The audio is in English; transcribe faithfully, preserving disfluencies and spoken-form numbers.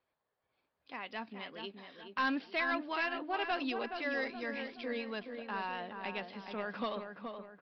Yeah, definitely. Yeah, definitely. Um, Sarah, um, what, what, what about you? What's your, your history with, uh, I guess, historical